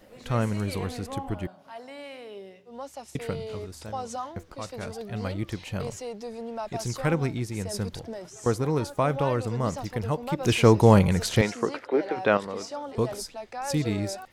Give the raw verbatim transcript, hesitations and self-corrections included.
time and resources to produce. Patron of the Samuel podcast and my YouTube channel. It's incredibly easy and simple. For as little as five dollars a month, you can help keep the show going in exchange for exclusive downloads, books, C Ds,